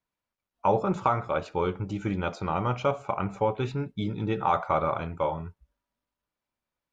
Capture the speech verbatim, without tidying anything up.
Auch in Frankreich wollten die für die Nationalmannschaft Verantwortlichen ihn in den A-Kader einbauen.